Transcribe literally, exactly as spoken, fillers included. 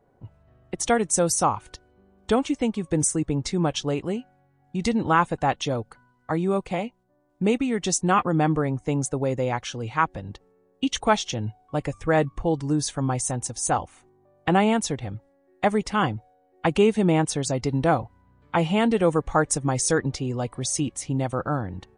It started so soft. Don't you think you've been sleeping too much lately? You didn't laugh at that joke. Are you okay? Maybe you're just not remembering things the way they actually happened. Each question, like a thread pulled loose from my sense of self. And I answered him. Every time. I gave him answers I didn't owe. I handed over parts of my certainty like receipts he never earned.